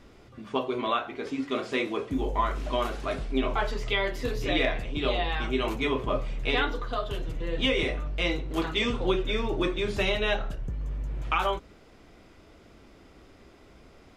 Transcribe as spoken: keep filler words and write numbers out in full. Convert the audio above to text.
You fuck with him a lot because he's gonna say what people aren't gonna, like, you know, are too scared to say. Yeah, he don't yeah. he don't give a fuck. And cancel culture is a bitch. Yeah, yeah. And with cancel you culture. with you with you saying that, I don't